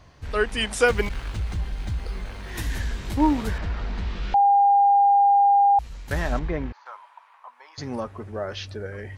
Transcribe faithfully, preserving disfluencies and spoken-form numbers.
thirteen seven. Whew. Man, I'm getting some amazing luck with Rush today.